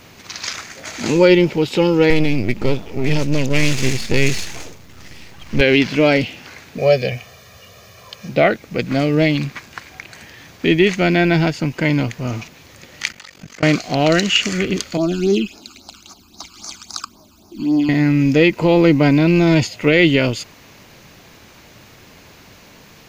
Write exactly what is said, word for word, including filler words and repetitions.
I'm waiting for some raining because we have no rain these days. Very dry weather. Dark but no rain. See, this banana has some kind of uh, kind of orange on the leaf. And they call it banana estrellas.